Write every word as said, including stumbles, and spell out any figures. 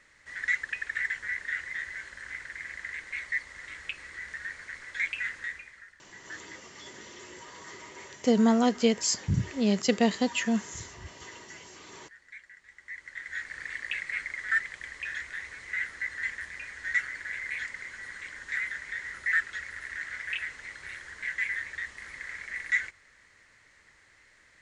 Ты молодец, я тебя хочу.